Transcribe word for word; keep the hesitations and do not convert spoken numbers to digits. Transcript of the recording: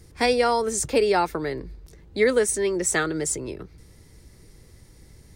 Hey y'all, this is Katie Offerman. You're listening to Sound of Missing You.